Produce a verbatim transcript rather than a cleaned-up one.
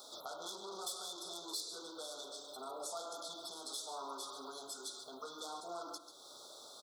I believe we must maintain this good advantage, and I will fight to keep Kansas farmers and ranchers and bring down foreign